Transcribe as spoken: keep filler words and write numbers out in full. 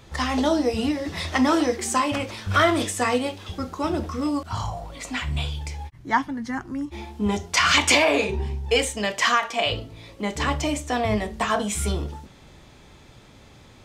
God, I know you're here. I know you're excited. I'm excited. We're gonna groove. Oh, it's not Nate. Y'all finna jump me? Natate. It's Natate. Natate stunning Natabi Singh.